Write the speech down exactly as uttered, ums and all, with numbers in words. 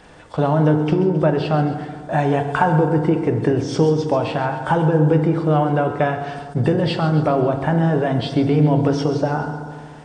خداوند تو برشان یک قلب بده که دلسوز باشه، قلب بده خداوند که دلشان به وطن رنج دیده ما بسوزه.